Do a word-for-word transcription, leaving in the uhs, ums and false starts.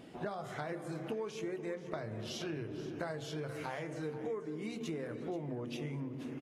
让孩子多学点本事，但是孩子不理解父母亲，